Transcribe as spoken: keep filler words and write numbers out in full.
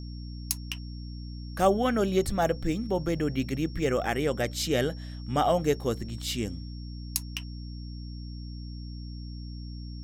Kawuono liet mar piny bobedo digri piero ariyo gachiel maonge koth gi chieng'.